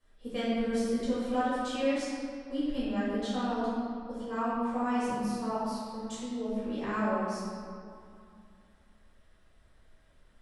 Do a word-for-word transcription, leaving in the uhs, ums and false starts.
He then burst into a flood of tears, weeping like a child, with loud cries and sobs for two or three hours.